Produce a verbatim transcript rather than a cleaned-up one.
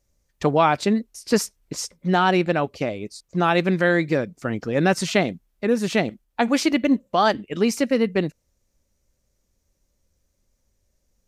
to watch. And it's just, it's not even okay. It's not even very good, frankly. And that's a shame. It is a shame. I wish it had been fun. At least if it had been